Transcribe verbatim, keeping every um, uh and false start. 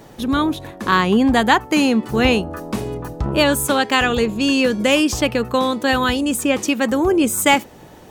mãos, ainda dá tempo, hein? Eu sou a Carol Levi e o Deixa que eu conto é uma iniciativa do Unicef